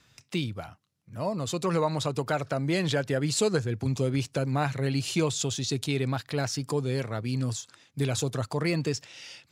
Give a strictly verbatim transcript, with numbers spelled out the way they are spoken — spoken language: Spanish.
activa, ¿no? Nosotros lo vamos a tocar también, ya te aviso, desde el punto de vista más religioso, si se quiere, más clásico de rabinos de las otras corrientes.